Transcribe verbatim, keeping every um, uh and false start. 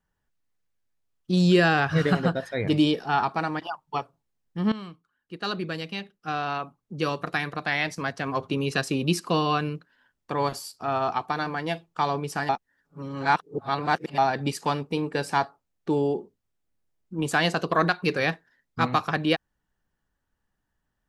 Iya, Hanya dengan dekat saya. jadi uh, apa namanya buat Mhm. kita lebih banyaknya uh, jawab pertanyaan-pertanyaan semacam optimisasi diskon, terus uh, apa namanya kalau misalnya nggak alamat uh, discounting ke satu misalnya satu produk gitu ya, Hmm. apakah dia